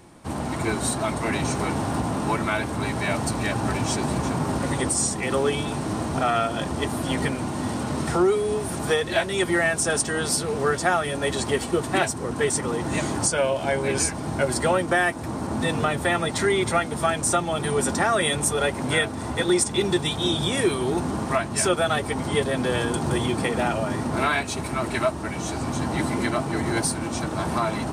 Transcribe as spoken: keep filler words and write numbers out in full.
because I'm British, would automatically be able to get British citizenship. I think it's Italy. Uh, if you can prove that yeah. any of your ancestors were Italian, they just give you a passport, yeah. basically. Yeah. So I was I was going back in my family tree trying to find someone who was Italian so that I could get yeah. at least into the E U, right? Yeah. So then I could get into the U K that way. And I actually cannot give up British citizenship. You can give up your U S citizenship. I highly